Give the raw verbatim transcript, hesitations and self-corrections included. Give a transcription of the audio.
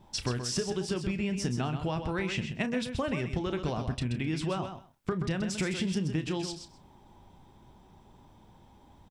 for its civil disobedience and non-cooperation, and there's plenty of political opportunity as well, from demonstrations and vigils